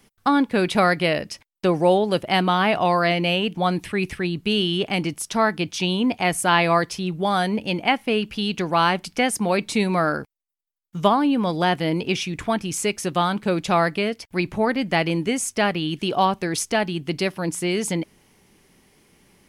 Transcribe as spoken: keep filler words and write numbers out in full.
OncoTarget. The role of miRNA one thirty-three B and its target gene S I R T one in F A P-derived desmoid tumor. Volume eleven, Issue twenty-six of OncoTarget reported that in this study, the authors studied the differences in